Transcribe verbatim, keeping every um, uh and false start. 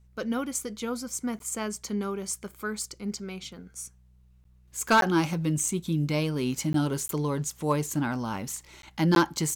But notice that Joseph Smith says to notice the first intimations. Scott and I have been seeking daily to notice the Lord's voice in our lives, and not just